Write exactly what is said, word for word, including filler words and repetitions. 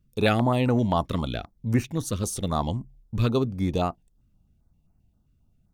രാമായണവും മാത്രമല്ല, വിഷ്ണു സഹസ്രനാമം, ഭഗവദ്ഗീത